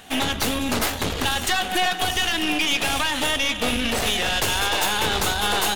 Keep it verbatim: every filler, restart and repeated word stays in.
माधुम नाचते बजरंगी गावा हरि गुण सिया रामा।